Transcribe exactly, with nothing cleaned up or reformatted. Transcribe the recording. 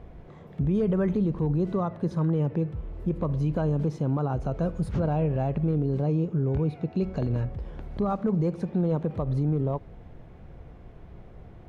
B A double T लिखोगे तो आपके सामने यहाँ पे ये पबजी का यहाँ पे सिंबल आ जाता है, उस पर राइट राइट में मिल रहा है ये लोगो, इस पर क्लिक कर लेना है। तो आप लोग देख सकते हैं यहाँ पे पबजी में लॉक